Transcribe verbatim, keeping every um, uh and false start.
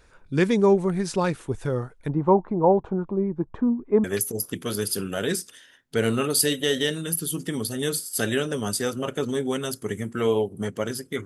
living over his life with her and evoking alternately the two de estos tipos de celulares, pero no lo sé, ya, ya en estos últimos años salieron demasiadas marcas muy buenas. Por ejemplo, me parece que